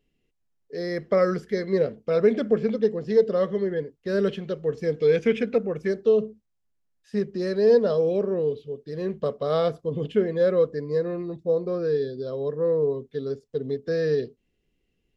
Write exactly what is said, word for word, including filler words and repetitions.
Eh, para los que, mira, para el veinte por ciento que consigue trabajo muy bien, queda el ochenta por ciento. De ese ochenta por ciento, si tienen ahorros o tienen papás con mucho dinero o tenían un fondo de, de ahorro que les permite